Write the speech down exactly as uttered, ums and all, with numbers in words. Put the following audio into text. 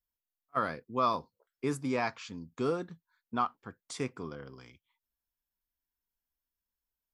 All right. Well, is the action good? Not particularly.